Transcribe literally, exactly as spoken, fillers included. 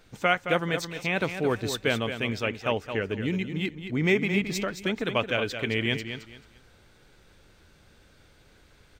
In fact, governments can't afford to spend on things like health care. Then you, you, we maybe need to start thinking about that as Canadians.